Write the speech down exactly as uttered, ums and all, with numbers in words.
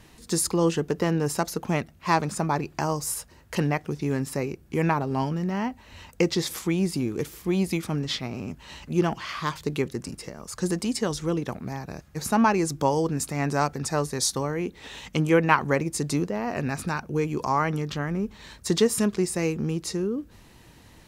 disclosure, but then the subsequent having somebody else connect with you and say, you're not alone in that, it just frees you. It frees you from the shame. You don't have to give the details, because the details really don't matter. If somebody is bold and stands up and tells their story, and you're not ready to do that, and that's not where you are in your journey, to just simply say, me too,